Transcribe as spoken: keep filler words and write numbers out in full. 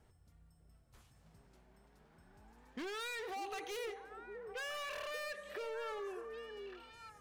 Ih, volta aqui! Caraca!